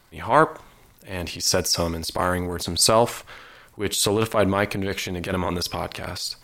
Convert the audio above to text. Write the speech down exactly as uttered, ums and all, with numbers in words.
harp, and he said some inspiring words himself, which solidified my conviction to get him on this podcast.